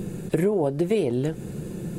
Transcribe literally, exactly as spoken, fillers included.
rådvill